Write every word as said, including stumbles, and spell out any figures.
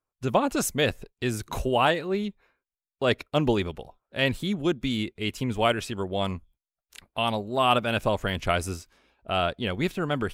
Devonta Smith is quietly, like, unbelievable. And he would be a team's wide receiver one on a lot of N F L franchises. Uh, you know, we have to remember